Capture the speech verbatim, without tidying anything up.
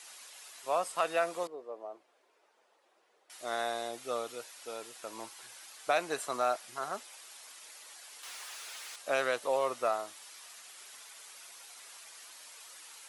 Vaz salyangoz o zaman. Ee, doğru doğru tamam. Ben de sana... Hı-hı. Evet oradan.